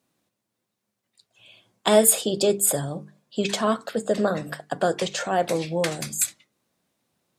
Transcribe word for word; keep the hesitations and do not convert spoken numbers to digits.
As he did so, he talked with the monk about the tribal wars.